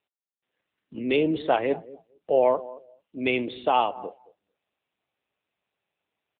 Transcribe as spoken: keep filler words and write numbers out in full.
Mem Sahib or Mem Saab.